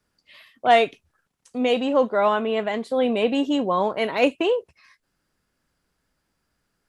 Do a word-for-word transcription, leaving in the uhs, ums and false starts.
Like, maybe he'll grow on me eventually. Maybe he won't. And I think